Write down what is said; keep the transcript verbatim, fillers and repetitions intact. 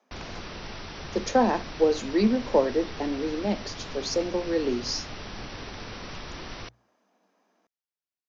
The track was re-recorded and remixed for single release.